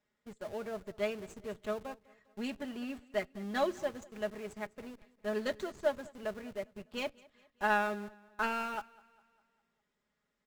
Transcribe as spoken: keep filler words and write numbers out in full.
is the order of the day in the city of Joburg. We believe that no service delivery is happening. The little service delivery that we get um, are